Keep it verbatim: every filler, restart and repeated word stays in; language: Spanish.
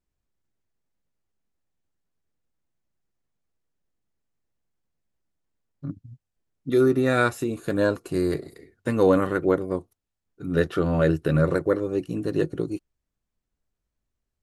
Yo diría así en general que tengo buenos recuerdos. De hecho, el tener recuerdos de kinder ya creo que